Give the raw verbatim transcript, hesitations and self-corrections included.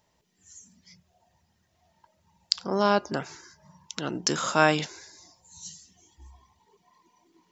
ладно отдыхай